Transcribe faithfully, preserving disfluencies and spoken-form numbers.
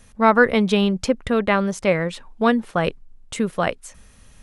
Robert and Jane tiptoed down the stairs, one flight, two flights.